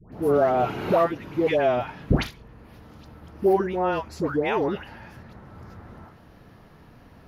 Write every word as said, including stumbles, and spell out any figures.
we're uh, starting to get uh, forty miles per gallon.